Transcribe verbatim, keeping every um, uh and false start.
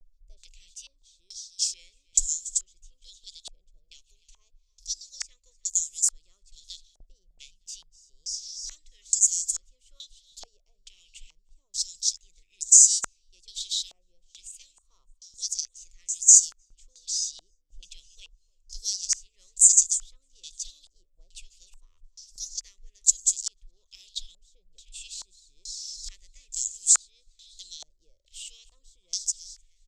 但是他坚持全程就是听证会的全程要公开，不能够像共和党人所要求的闭门进行。Hunter 是在昨天说，可以按照传票上指定的日期，也就是十二月十三号或在其他日期出席听证会。不过也形容自己的商业交易完全合法。共和党为了政治意图而尝试扭曲事实，他的代表律师那么也说当事人